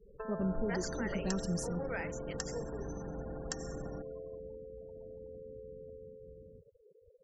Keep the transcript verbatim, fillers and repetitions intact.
Robin pulled his cloak about himself. All right, yes.